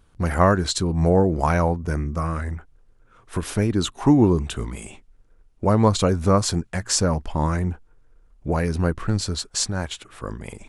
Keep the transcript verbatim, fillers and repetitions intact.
My heart is still more wild than thine, for fate is cruel unto me. Why must I thus in exile pine? Why is my princess snatched from me?